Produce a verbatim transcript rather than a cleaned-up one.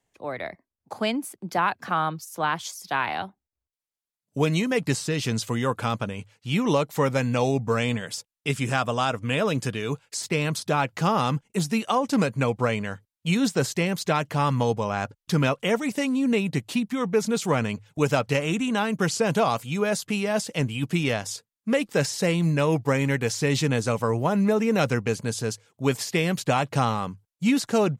order. Quince.com slash style. When you make decisions for your company, you look for the no-brainers. If you have a lot of mailing to do, Stamps dot com is the ultimate no-brainer. Use the Stamps dot com mobile app to mail everything you need to keep your business running with up to eighty-nine percent off U S P S and U P S. Make the same no-brainer decision as over one million other businesses with Stamps dot com. Use code